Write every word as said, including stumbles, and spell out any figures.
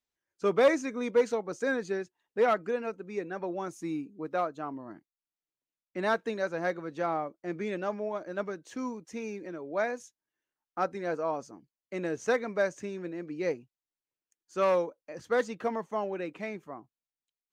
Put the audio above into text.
So basically, based on percentages, they are good enough to be a number one seed without Ja Morant. And I think that's a heck of a job. And being a number one, a number two team in the West, I think that's awesome. And the second best team in the N B A. So especially coming from where they came from.